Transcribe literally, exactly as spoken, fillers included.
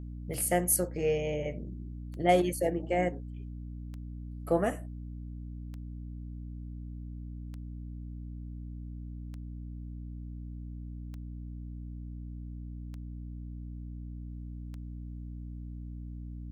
nel senso che lei e i suoi amichetti. Come?